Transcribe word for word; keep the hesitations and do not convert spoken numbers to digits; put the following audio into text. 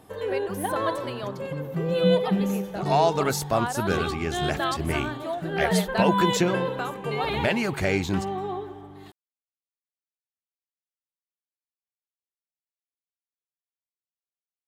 ਮੈਨੂੰ ਸਮਝ ਨਹੀਂ ਆਉਂਦੀ ਕਿ ਉਹ ਆਪਣੇ ਕੀਤਾ। All the responsibility is left to me. I've spoken to him on many occasions.